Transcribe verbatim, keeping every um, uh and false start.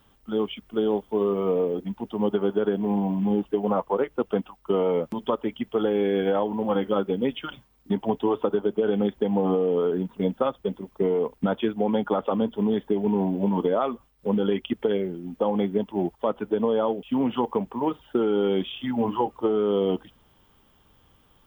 play-off și play-off, din punctul meu de vedere, nu, nu este una corectă, pentru că nu toate echipele au număr egal de meciuri. Din punctul ăsta de vedere, noi suntem influențați, pentru că în acest moment clasamentul nu este unul, unul real. Unele echipe, dau un exemplu, față de noi au și un joc în plus și un joc